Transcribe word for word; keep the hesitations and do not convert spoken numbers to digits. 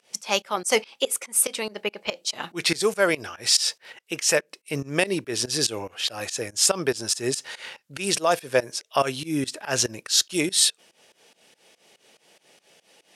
to take on. So it's considering the bigger picture. Which is all very nice, except in many businesses, or shall I say in some businesses, these life events are used as an excuse